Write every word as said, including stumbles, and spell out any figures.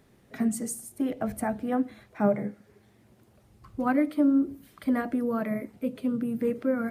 Consistency of talcum powder. Water can cannot be water. It can be vapor or